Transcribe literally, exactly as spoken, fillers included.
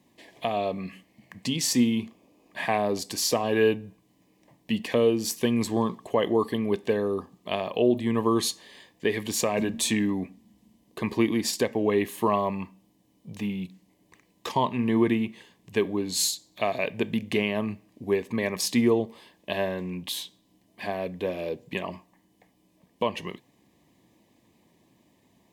Um, D C has decided, because things weren't quite working with their uh, old universe, they have decided to completely step away from the continuity that was uh, that began with Man of Steel and had uh, you know a bunch of movies.